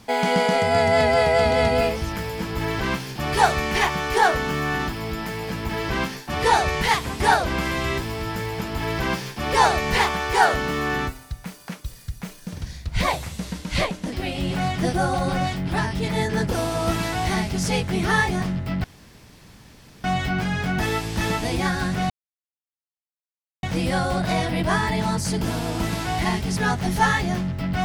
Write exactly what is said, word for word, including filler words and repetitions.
Take me higher. The young, the old, everybody wants to go. Packers brought the fire.